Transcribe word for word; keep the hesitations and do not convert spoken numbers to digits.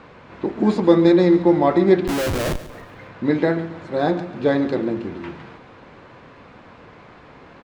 तो उस बंदे ने इनको मोटिवेट किया है मिलिटेंट रैंक ज्वाइन करने के लिए।